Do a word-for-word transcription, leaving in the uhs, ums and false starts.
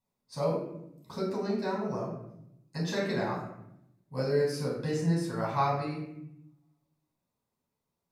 So click the link down below and check it out, whether it's a business or a hobby.